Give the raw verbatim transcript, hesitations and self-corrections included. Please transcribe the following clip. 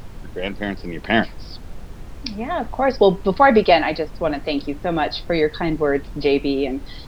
your grandparents and your parents. Yeah, of course. Well, before I begin, I just want to thank you so much for your kind words, J B, and